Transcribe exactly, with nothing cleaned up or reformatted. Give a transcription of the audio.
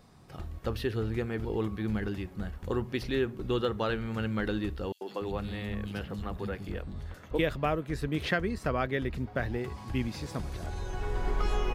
था, तब से सोचा कि हमें ओलंपिक में मेडल जीतना है। और पिछले दो हज़ार बारह में मैंने मेडल जीता, वो भगवान ने मेरा सपना पूरा किया। कि अखबारों की समीक्षा भी सब आगे, लेकिन पहले बीबीसी समाचार।